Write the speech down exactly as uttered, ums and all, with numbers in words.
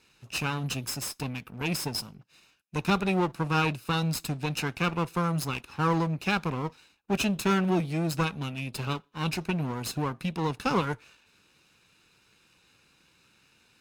challenging systemic racism. The company will provide funds to venture capital firms like Harlem Capital, which in turn will use that money to help entrepreneurs who are people of color